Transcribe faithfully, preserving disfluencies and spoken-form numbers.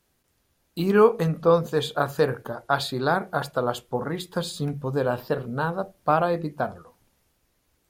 Hiro entonces acerca a Sylar hasta las porristas sin poder hacer nada para evitarlo.